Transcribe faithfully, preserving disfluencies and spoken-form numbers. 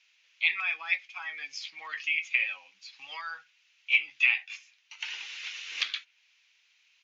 in my lifetime is more detailed, more in-depth.